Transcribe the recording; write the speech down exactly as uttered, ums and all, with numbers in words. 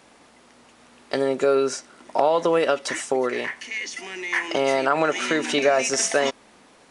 and then it goes all the way up to forty. And I'm going to prove to you guys this thing.